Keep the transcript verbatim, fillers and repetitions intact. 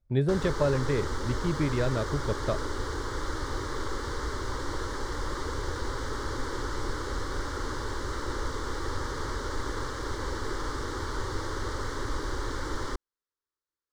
నిజం చెప్పాలంటే వికీపీడియా నాకు కొత్త.